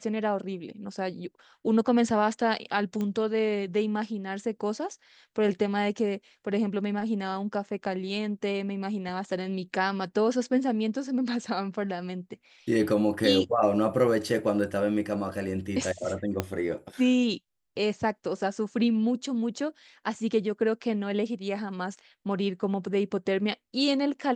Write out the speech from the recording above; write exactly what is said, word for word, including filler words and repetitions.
era horrible, ¿no? O sea, yo- uno comenzaba hasta al punto de, de imaginarse cosas por el tema de que, por ejemplo, me imaginaba un café caliente, me imaginaba estar en mi cama, todos esos pensamientos se me pasaban por la mente. Y como que, Y wow, no aproveché cuando estaba en mi cama calientita y ahora tengo frío. sí, exacto, o sea, sufrí mucho, mucho, así que yo creo que no elegiría jamás morir como de hipotermia. Y en el